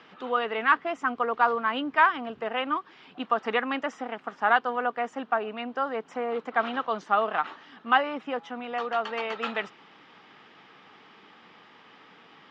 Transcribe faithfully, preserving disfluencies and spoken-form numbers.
tubo de drenaje, se han colocado una inca en el terreno y posteriormente se reforzará todo lo que es el pavimento de este, de este camino con Sahorra. Más de dieciocho mil euros de, de inversión.